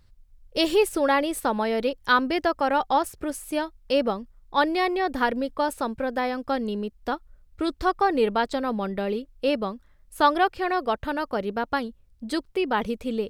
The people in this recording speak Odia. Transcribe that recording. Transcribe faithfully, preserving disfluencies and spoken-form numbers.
ଏହି ଶୁଣାଣି ସମୟରେ ଆମ୍ବେଦକର ଅସ୍ପୃଶ୍ୟ ଏବଂ ଅନ୍ୟାନ୍ୟ ଧାର୍ମିକ ସମ୍ପ୍ରଦାୟଙ୍କ ନିମିତ୍ତ ପୃଥକ ନିର୍ବାଚନ ମଣ୍ଡଳୀ ଏବଂ ସଂରକ୍ଷଣ ଗଠନ କରିବା ପାଇଁ ଯୁକ୍ତି ବାଢ଼ିଥିଲେ ।